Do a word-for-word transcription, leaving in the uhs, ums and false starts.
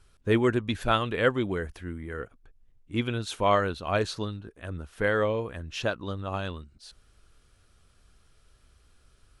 They were to be found everywhere through Europe, even as far as Iceland and the Faroe and Shetland Islands.